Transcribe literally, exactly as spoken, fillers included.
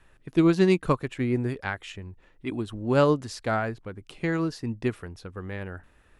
If there was any coquetry in the action, it was well disguised by the careless indifference of her manner.